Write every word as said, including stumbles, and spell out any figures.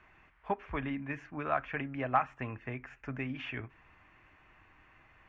Hopefully this will actually be a lasting fix to the issue.